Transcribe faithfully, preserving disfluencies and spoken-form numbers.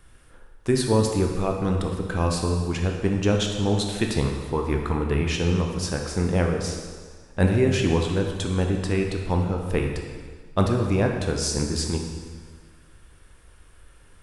This was the apartment of the castle which had been judged most fitting for the accommodation of a Saxon heiress, and here she was led to meditate upon her fate, until the actors in this